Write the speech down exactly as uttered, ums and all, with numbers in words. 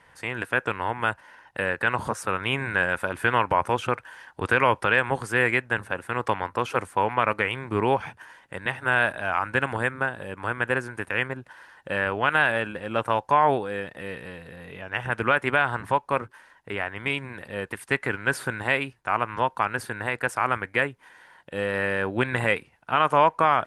السنين اللي فاتوا ان هم آه، كانوا خسرانين آه، في ألفين وأربعتاشر، وطلعوا بطريقة مخزية جدا في ألفين وتمنتاشر. فهم راجعين بروح ان احنا آه، عندنا مهمة، آه، المهمة دي لازم تتعمل. آه، وانا ال- اللي اتوقعه آه، آه، آه، يعني احنا دلوقتي بقى هنفكر يعني مين آه، تفتكر نصف النهائي؟ تعال نتوقع نصف النهائي كأس عالم الجاي آه، والنهائي. انا اتوقع